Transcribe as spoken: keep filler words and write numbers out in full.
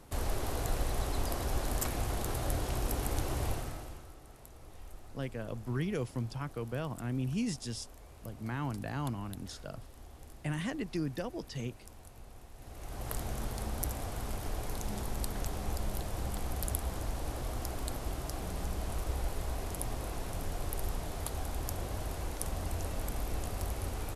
Like a, a burrito from Taco Bell. And I mean, he's just like mowing down on it and stuff. And I had to do a double take.